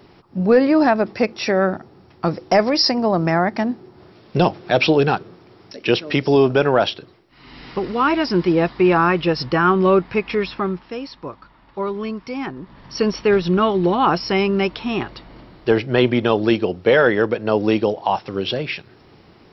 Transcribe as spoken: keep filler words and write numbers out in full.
Will you have a picture of every single American? No, absolutely not. Just people who have been arrested. But why doesn't the F B I just download pictures from Facebook or LinkedIn, since there's no law saying they can't? There may be no legal barrier, but no legal authorization.